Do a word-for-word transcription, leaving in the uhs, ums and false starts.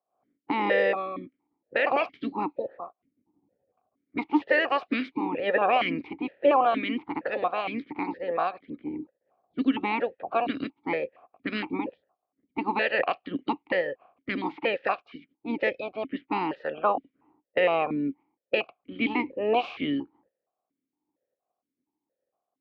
Øhm, hvad er det næste, du kunne have brug for? Hvis du stiller det spørgsmål i evalueringen til de fire hundrede mennesker, der kommer hver eneste gang til en marketingcamp, så kunne det være, at du begyndte at opdage, at det var et mønster. Det kunne være, at du opdagede, at det måske faktisk i de, i de besparelser lå øhm, et lille niche